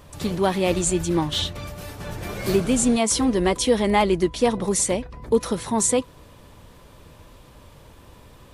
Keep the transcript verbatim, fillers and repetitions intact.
qu'il doit réaliser dimanche. Les désignations de Mathieu Raynal et de Pierre Brousset, autres Français